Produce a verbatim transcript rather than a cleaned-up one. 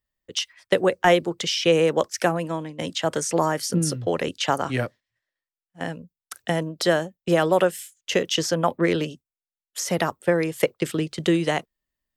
that we're able to share what's going on in each other's lives and mm. support each other. Yep. Um, and, uh, yeah, a lot of churches are not really set up very effectively to do that.